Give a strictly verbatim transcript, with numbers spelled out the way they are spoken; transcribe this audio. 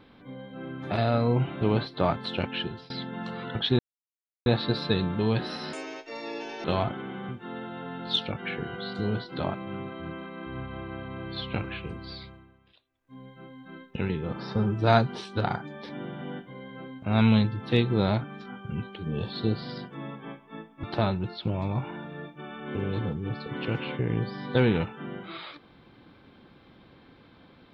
L. Lewis dot structures. Actually, let's just say Lewis dot structures. Lewis dot structures. There we go. So that's that. And I'm going to take that and place this a tad bit smaller. List of structures. There we go.